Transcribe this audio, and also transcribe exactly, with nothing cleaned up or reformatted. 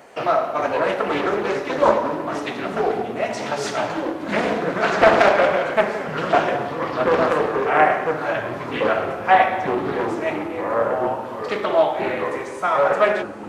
まあ、バカじゃない人もいるんですけど、まあ、素敵な作品にね、確かに。はい、はい、ということでですね、チケットも、えー、絶賛発売中。